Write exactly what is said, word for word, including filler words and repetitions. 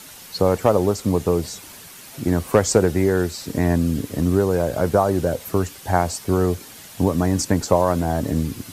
So I try to listen with those, you know, fresh set of ears, and, and really I, I value that first pass through and what my instincts are on that, and